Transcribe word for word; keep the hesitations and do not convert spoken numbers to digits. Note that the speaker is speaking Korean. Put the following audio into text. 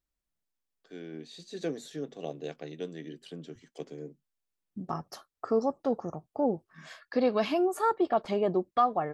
그 실질적인 수익은 더 난다. 약간 이런 얘기를 들은 적이 있거든. 맞아. 그것도 그렇고, 음. 그리고 행사비가 되게 높다고